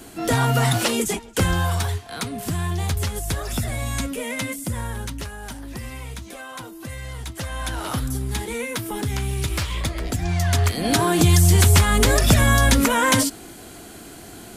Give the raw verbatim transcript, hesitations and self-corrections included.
너의 세상은